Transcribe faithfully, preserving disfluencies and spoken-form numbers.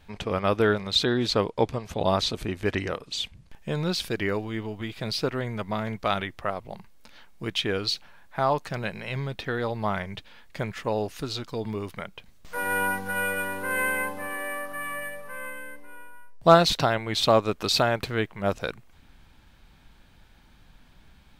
To another in the series of Open Philosophy videos. In this video we will be considering the mind-body problem, which is, how can an immaterial mind control physical movement? Last time we saw that the scientific method